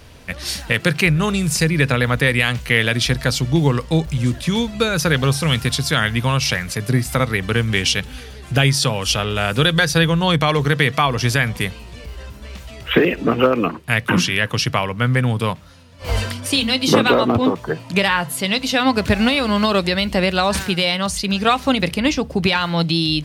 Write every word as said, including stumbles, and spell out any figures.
Eh, perché non inserire tra le materie anche la ricerca su Google o YouTube? Sarebbero strumenti eccezionali di conoscenza e distrarrebbero invece dai social. Dovrebbe essere con noi Paolo Crepè. Paolo, ci senti? Sì, buongiorno. Eccoci, eccoci Paolo, benvenuto. Sì, noi dicevamo appunto, grazie, noi dicevamo che per noi è un onore ovviamente averla ospite ai nostri microfoni, perché noi ci occupiamo di